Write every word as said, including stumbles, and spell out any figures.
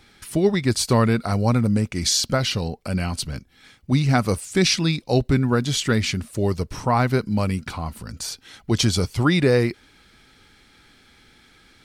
Before we get started, I wanted to make a special announcement. We have officially opened registration for the Private Money Conference, which is a three-day